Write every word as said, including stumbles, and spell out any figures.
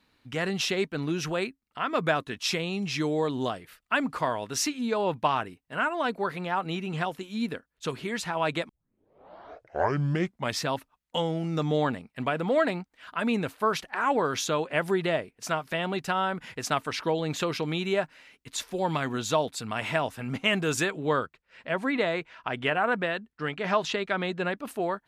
Get in shape and lose weight? I'm about to change your life. I'm Carl, the C E O of Body, and I don't like working out and eating healthy either. So here's how I get... I make myself own the morning. And by the morning, I mean the first hour or so every day. It's not family time. It's not for scrolling social media. It's for my results and my health. And man, does it work. Every day, I get out of bed, drink a health shake I made the night before,